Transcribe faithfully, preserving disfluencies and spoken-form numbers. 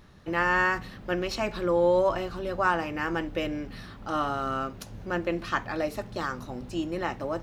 นะมันไม่ใช่พะโล้เอ้ยเขาเรียกว่าอะไรนะมันเป็นเอ่อมันเป็นผัดอะไรสักอย่างของจีนนี่แหละแต่ว่า